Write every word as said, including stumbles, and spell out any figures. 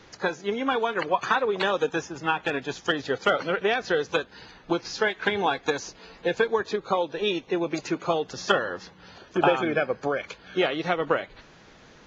because you might wonder, well, how do we know that this is not going to just freeze your throat? And the answer is that with straight cream like this, if it were too cold to eat, it would be too cold to serve. So basically um, you'd have a brick. Yeah, you'd have a brick.